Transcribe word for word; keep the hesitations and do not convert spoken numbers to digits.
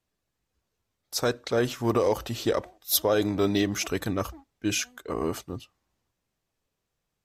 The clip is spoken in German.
Zeitgleich wurde auch die hier abzweigende Nebenstrecke nach Bisk eröffnet.